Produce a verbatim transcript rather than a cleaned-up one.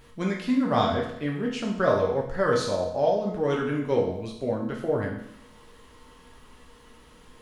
When the king arrived, a rich umbrella or parasol all embroidered in gold was borne before him.